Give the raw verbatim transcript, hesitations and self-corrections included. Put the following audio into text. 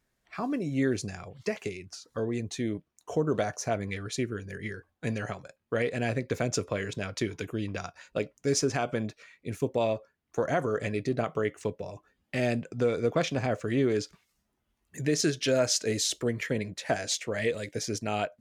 how many years now, decades, are we into quarterbacks having a receiver in their ear, in their helmet, right? And I think defensive players now too, the green dot. Like this has happened in football forever, and it did not break football. And the the question I have for you is, this is just a spring training test, right? Like this is not